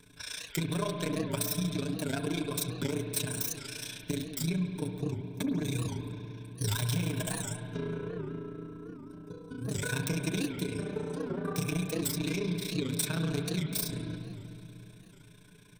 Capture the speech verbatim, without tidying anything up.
que brote en el vacío entre abrigos y perchas, el tiempo purpúreo, la hiedra. Deja que grite, que grite el silencio echado de eclipse.